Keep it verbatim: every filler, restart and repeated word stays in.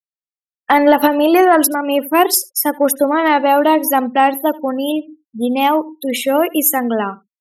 En la família dels mamífers s'acostumen a veure exemplars de conill, guineu, toixó i senglar.